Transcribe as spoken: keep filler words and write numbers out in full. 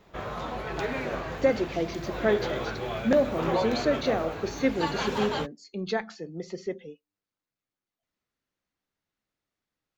Dedicated to protest, Milhon was also jailed for civil disobedience in Jackson, Mississippi.